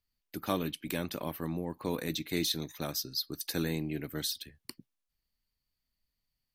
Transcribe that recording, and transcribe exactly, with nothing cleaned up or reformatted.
The college began to offer more co-educational classes with Tulane University.